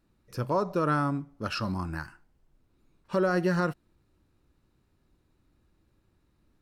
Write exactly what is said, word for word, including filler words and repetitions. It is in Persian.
اعتقاد دارم و شما نه. حالا اگه حرف